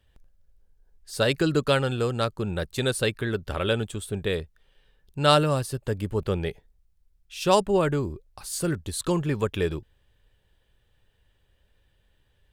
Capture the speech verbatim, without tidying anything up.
Cycle దుకాణంలో నాకు నచ్చిన సైకిళ్ల ధరలను చూస్తుంటే నాలో ఆశ తగ్గిపోతోంది. షాపువాడు అస్సలు డిస్కౌంట్లు ఇవ్వట్లేదు.